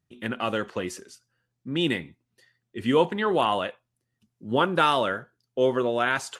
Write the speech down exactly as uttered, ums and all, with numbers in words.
in other places. Meaning, if you open your wallet, one dollar over the last